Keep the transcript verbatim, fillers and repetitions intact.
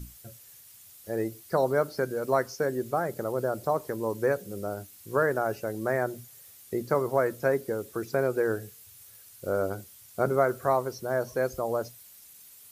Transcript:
And he called me up and said, I'd like to sell you the bank. And I went down and talked to him a little bit. And a very nice young man. He told me what it'd take, a percent of their uh, undivided profits and assets and all that